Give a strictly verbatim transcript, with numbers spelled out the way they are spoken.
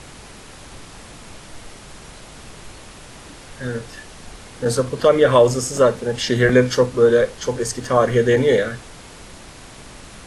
Evet. Mezopotamya havzası zaten hep şehirleri çok böyle çok eski tarihe dayanıyor ya.